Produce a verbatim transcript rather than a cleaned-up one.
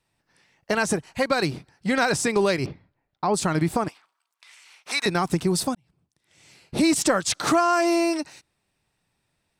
And I said, hey, buddy, you're not a single lady. I was trying to be funny. He did not think it was funny. He starts crying.